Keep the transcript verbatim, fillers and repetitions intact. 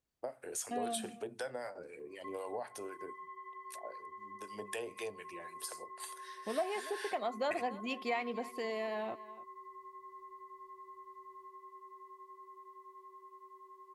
لا سندوتش آه. البيض ده انا يعني روحت متضايق جامد يعني بسبب. والله هي الست كان قصدها تغذيك يعني، بس آه،